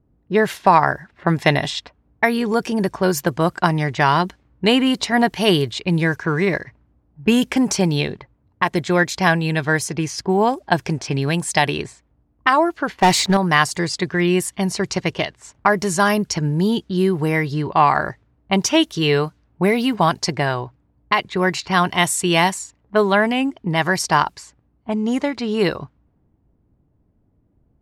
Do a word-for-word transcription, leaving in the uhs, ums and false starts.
You're far from finished. Are you looking to close the book on your job? Maybe turn a page in your career? Be continued at the Georgetown University School of Continuing Studies. Our professional master's degrees and certificates are designed to meet you where you are and take you where you want to go. At Georgetown S C S, the learning never stops, and neither do you.